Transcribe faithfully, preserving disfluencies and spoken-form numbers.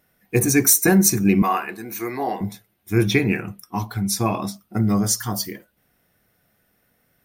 It is extensively mined in Vermont, Virginia, Arkansas, and Nova Scotia.